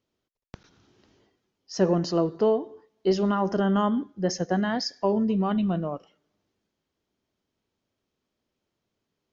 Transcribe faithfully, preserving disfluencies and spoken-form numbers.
Segons l'autor, és un altre nom de Satanàs o un dimoni menor.